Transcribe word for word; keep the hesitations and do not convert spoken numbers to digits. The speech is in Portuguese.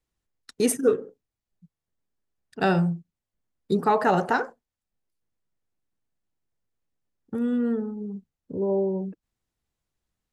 Isso, ah, em qual que ela tá? Hum, uou.